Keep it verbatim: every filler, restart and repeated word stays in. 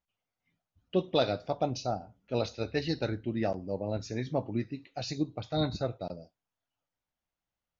Tot plegat fa pensar que l'estratègia territorial del valencianisme polític ha sigut bastant encertada.